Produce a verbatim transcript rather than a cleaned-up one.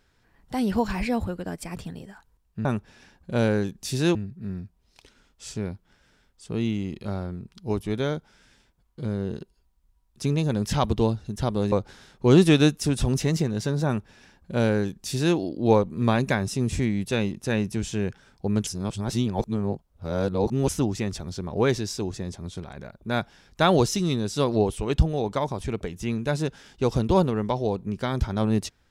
但以后还是要回归到家庭里的。嗯，呃，其实，嗯嗯，是，所以，嗯、呃，我觉得，呃，今天可能差不多，差不多。我我是觉得，就从浅浅的身上，呃，其实我蛮感兴趣于在在就是我们只能从它吸引我。呃，楼通过四五线城市嘛，我也是四五线城市来的。那当然，我幸运的是，我所谓通过我高考去了北京，但是有很多很多人，包括你刚刚谈到的那些，